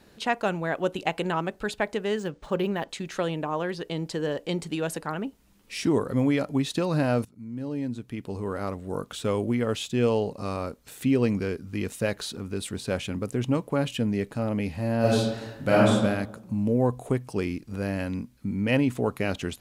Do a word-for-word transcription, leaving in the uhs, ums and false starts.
check on where what the economic perspective is of putting that two trillion dollars into the into the U S economy? Sure. I mean, we we still have millions of people who are out of work. So we are still uh, feeling the, the effects of this recession. But there's no question the economy has bounced back more quickly than many forecasters